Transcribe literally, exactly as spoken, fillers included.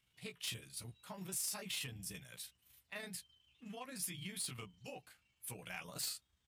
pictures or conversations in it. And what is the use of a book, thought Alice,